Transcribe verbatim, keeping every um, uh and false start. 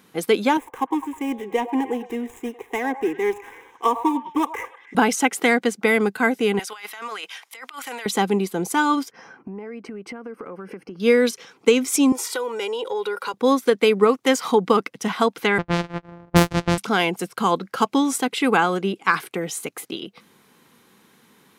is that yes, couples this age definitely do seek therapy. There's a whole book by sex therapist Barry McCarthy and his wife Emily. They're both in their seventies themselves, married to each other for over fifty years. They've seen so many older couples that they wrote this whole book to help their clients. It's called Couples Sexuality After sixty.